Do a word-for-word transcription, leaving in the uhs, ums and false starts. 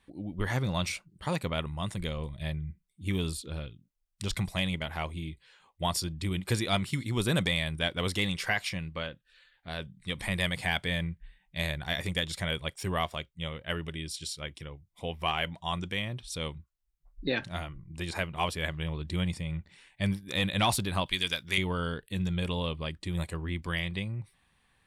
we were having lunch probably like about a month ago, and he was uh, just complaining about how he wants to do it because um he he was in a band that, that was gaining traction, but uh you know pandemic happened, and I, I think that just kind of like threw off like you know everybody's just like you know whole vibe on the band. So yeah, um they just haven't obviously they haven't been able to do anything, and and and also didn't help either that they were in the middle of like doing like a rebranding.